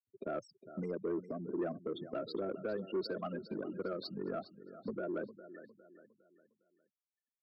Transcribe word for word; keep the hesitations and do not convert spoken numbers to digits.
med och utlandet och jämförelse där. Så där, där introducerar man en hel drös nya modeller.